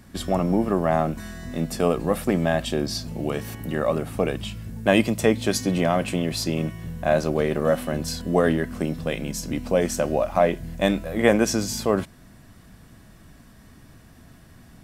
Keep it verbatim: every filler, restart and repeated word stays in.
Just want to move it around until it roughly matches with your other footage. Now you can take just the geometry in your scene as a way to reference where your clean plate needs to be placed, at what height. And again, this is sort of